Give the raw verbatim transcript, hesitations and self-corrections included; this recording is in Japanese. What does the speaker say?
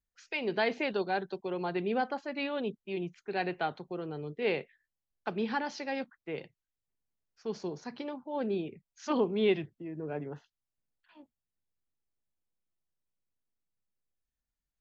スペインの大聖堂があるところまで見渡せるようにっていう風に作られたところなので、見晴らしが良くて、そうそう、先の方に、そう見えるっていうのがあります。